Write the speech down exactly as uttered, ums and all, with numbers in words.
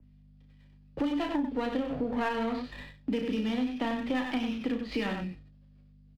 Cuenta con cuatro juzgados de primera instancia e instrucción,